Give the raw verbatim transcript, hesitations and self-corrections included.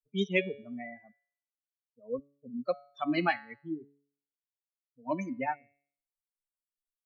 พี่เทสผมทำไงครับเดี๋ยวผมก็ทำให้ใหม่เลยพี่ผมว่าไม่เห็นยาก